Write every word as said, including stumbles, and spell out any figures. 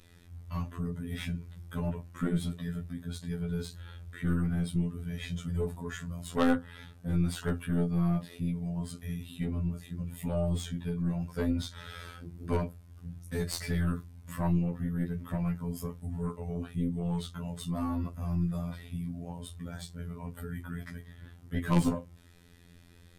on probation. God approves of David because David is pure in his motivations. We know, of course, from elsewhere in the scripture that he was a human with human flaws who did wrong things, but it's clear from what we read in Chronicles that overall he was God's man and that he was blessed by God very greatly because of it.